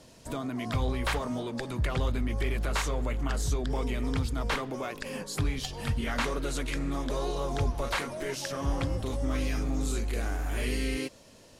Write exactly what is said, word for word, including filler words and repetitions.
С тонами голые формулы, буду колодами перетасовывать. Масса убогие, но нужно пробовать. Слышь, я гордо закину голову под капюшон. Тут моя музыка. Эй.